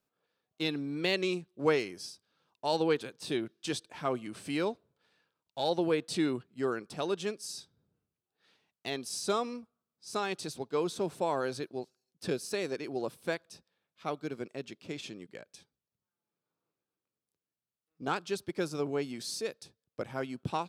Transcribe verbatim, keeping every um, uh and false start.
in many ways, all the way to, to just how you feel, all the way to your intelligence. And some scientists will go so far as it will to say that it will affect how good of an education you get. Not just because of the way you sit, but how you po-